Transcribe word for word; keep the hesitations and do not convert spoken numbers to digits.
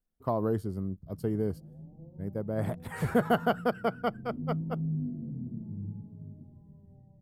call racism. I'll tell you this, it ain't that bad.